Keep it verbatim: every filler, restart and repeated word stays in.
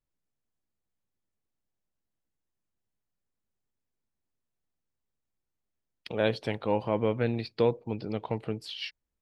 Ja, ich denke auch, aber wenn nicht Dortmund in der Conference